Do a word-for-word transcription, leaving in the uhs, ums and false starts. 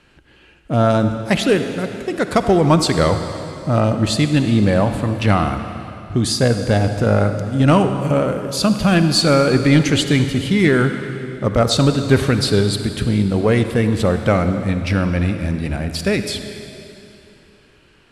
Uh, actually, I think a couple of months ago, uh, received an email from John, who said that, uh, you know, uh, sometimes uh, it'd be interesting to hear about some of the differences between the way things are done in Germany and the United States.